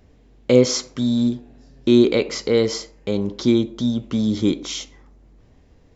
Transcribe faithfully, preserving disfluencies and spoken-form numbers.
S P A X S and K T P H